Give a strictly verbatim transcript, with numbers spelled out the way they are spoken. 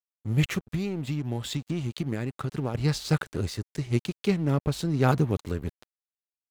مےٚ چھ بیم ز یہ موسیقی ہیٚکہ میانہ خٲطرٕ واریاہ سخت ٲستھ تہٕ ہیٚکہ کینٛہہ ناپسند یادٕ وۄتلٲوتھ۔